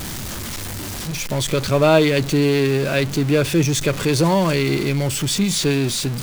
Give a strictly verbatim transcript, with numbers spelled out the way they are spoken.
Je pense que le travail a été, a été bien fait jusqu'à présent et, et mon souci, c'est